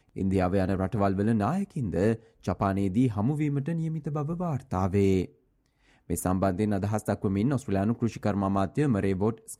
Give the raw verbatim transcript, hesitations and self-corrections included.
ඉන්දියාව යන රටවල් වල නායකින්ද ජපානයේදී හමුවීමට නියමිත බව වාර්තා වේ. මේ සම්බන්ධයෙන් අදහස් දක්වමින් ඔස්ට්‍රේලියානු කෘෂිකර්ම අමාත්‍ය මරේබෝට්